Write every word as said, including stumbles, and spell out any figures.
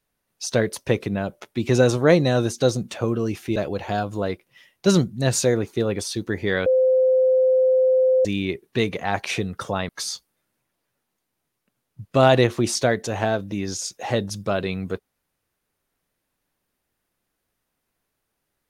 starts picking up, because as of right now, this doesn't totally feel that would have like, doesn't necessarily feel like a superhero. The big action climax. But if we start to have these heads butting, but